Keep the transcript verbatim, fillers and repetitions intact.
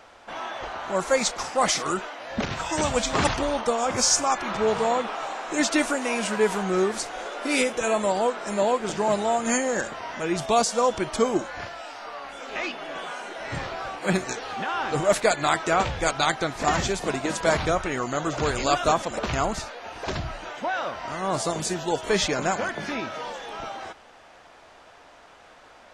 Or face crusher. Call it what you want, a bulldog, a sloppy bulldog. There's different names for different moves. He hit that on the Hulk, and the Hulk is growing long hair. But he's busted open, too. Eight. the, the ref got knocked out, got knocked unconscious, but he gets back up and he remembers where he left off on the count. twelve. Oh, something seems a little fishy on that one.